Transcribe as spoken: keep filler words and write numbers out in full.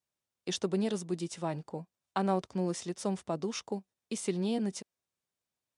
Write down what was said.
И чтобы не разбудить Ваньку, она уткнулась лицом в подушку и сильнее натянула